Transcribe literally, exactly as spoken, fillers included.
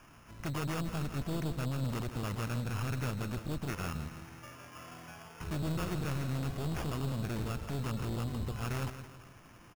Kejadian pahit itu rupanya menjadi pelajaran berharga bagi Putri An. Ibunda Ibrahim ini pun selalu memberi waktu dan ruang untuk Aries